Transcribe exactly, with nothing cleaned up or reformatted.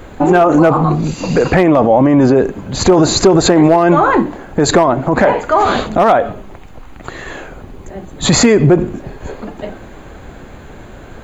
No, no pain level. I mean, is it still the still the same it's one? Gone. It's gone. Okay. Yeah, it's gone. All right. So you see, but